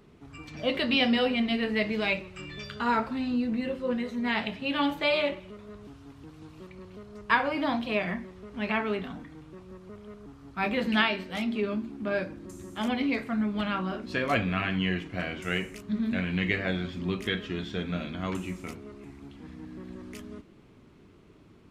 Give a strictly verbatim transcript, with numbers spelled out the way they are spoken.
It could be a million niggas that be like, oh, queen, you beautiful and this and that. If he don't say it, I really don't care. Like, I really don't. Like, it's nice, thank you, but I want to hear it from the one I love. Say like nine years passed, right? Mm-hmm. And a nigga has just looked at you and said nothing. How would you feel?